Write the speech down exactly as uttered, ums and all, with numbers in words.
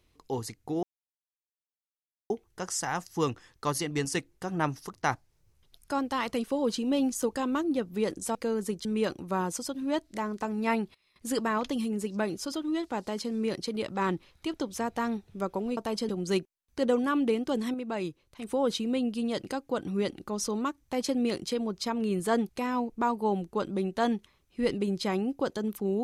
ổ dịch cũ, các xã phường có diễn biến dịch các năm phức tạp. Còn tại thành phố Hồ Chí Minh, số ca mắc nhập viện do cơ dịch chân miệng và sốt xuất huyết đang tăng nhanh. Dự báo tình hình dịch bệnh sốt xuất huyết và tay chân miệng trên địa bàn tiếp tục gia tăng và có nguy cơ tay chân bùng dịch. Từ đầu năm đến tuần hai mươi bảy, thành phố Hồ Chí Minh ghi nhận các quận huyện có số mắc tay chân miệng trên một trăm nghìn dân cao, bao gồm quận Bình Tân, huyện Bình Chánh, quận Tân Phú,